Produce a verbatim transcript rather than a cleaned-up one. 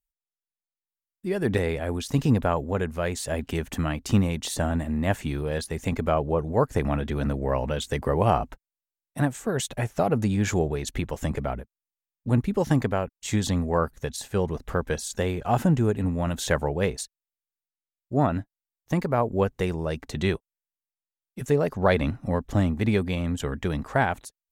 The other day, I was thinking about what advice I'd give to my teenage son and nephew as they think about what work they want to do in the world as they grow up. And at first, I thought of the usual ways people think about it. When people think about choosing work that's filled with purpose, they often do it in one of several ways. One, think about what they like to do. If they like writing or playing video games or doing crafts,